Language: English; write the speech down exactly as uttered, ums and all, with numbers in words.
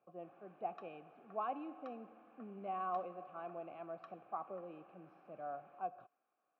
for decades. Why do you think now is a time when Amherst can properly consider a